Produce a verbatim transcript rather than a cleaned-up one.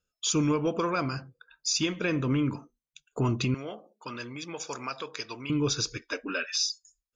Su nuevo programa, Siempre en Domingo, continuó con el mismo formato que Domingos Espectaculares.